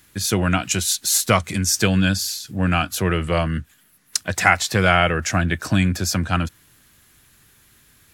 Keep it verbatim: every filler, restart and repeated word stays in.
So we're not just stuck in stillness. We're not sort of um, attached to that or trying to cling to some kind of